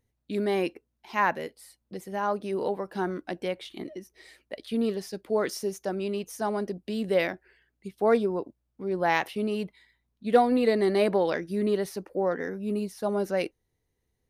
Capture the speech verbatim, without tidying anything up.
you make habits. This is how you overcome addiction, is that you need a support system. You need someone to be there before you relapse. You need, you don't need an enabler. You need a supporter. You need someone's like,